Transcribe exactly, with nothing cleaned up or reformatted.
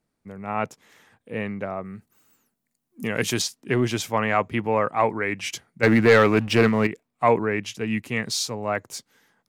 they're not. And, um, you know, it's just, it was just funny how people are outraged. I mean, they are legitimately outraged that you can't select